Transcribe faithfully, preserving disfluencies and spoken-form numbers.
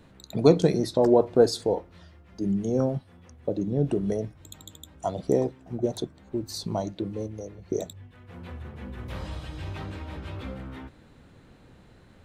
I'm going to install WordPress for the new for the new domain, and here I'm going to put my domain name here.